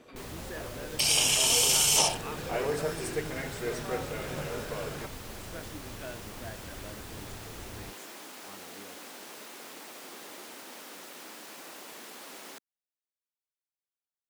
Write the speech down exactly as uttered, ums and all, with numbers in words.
I always have to stick an extra espresso in there as well. Especially because of the fact that Leatherface thinks on a wheel.